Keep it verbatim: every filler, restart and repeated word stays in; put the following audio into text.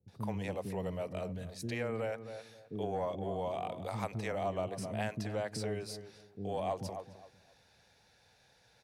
kommer hela frågan med att administrera det och, och hantera alla liksom anti-vaxxers och allt sånt.